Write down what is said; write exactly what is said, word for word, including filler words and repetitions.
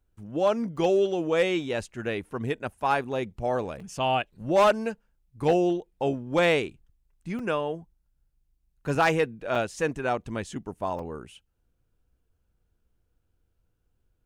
One goal away yesterday from hitting a five-leg parlay. I saw it. One goal away. Do you know? Because I had uh, sent it out to my super followers.